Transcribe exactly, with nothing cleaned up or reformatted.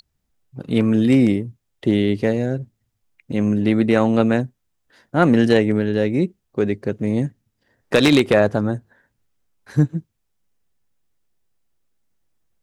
इमली। ठीक है यार, इमली भी ले आऊंगा मैं। हाँ मिल जाएगी मिल जाएगी, कोई दिक्कत नहीं है। कल ही लेके आया था मैं।